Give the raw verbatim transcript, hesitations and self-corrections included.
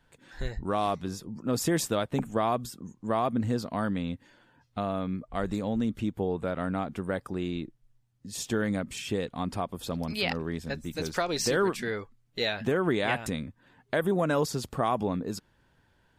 Rob is no seriously though. I think Rob's Rob and his army um, are the only people that are not directly stirring up shit on top of someone yeah, for no reason. That's, because that's probably super true. Yeah, they're reacting. Yeah. Everyone else's problem is